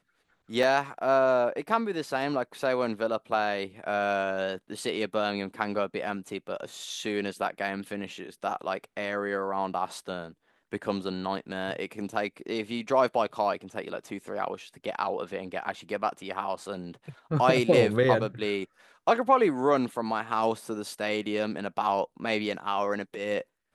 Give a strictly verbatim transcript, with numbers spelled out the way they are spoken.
Yeah, uh, it can be the same. Like, say when Villa play, uh, the city of Birmingham can go a bit empty, but as soon as that game finishes, that like area around Aston becomes a nightmare. It can take, if you drive by car, it can take you like two, three hours just to get out of it and get actually get back to your house. And I Oh live man. probably, I could probably run from my house to the stadium in about maybe an hour and a bit.